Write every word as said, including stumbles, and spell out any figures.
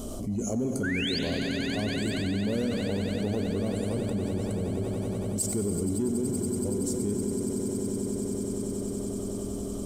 ये अमल करने के बाद आप एक नुमाया और बहुत बड़ा फ़र्क महसूस करेंगे उसके रवैये में और उसके